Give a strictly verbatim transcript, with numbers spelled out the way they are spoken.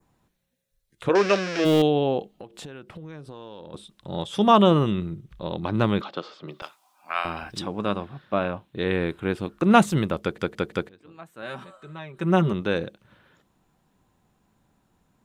결혼정보 업체를 통해서 어, 수많은 어, 만남을 가졌었습니다. 아, 저보다 더 바빠요. 예, 그래서 끝났습니다. 떡떡떡떡. 끝났어요? 네, 끝나긴 끝났는데